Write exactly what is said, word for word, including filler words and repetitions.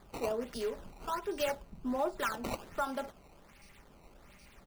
share with you how to get more plants from the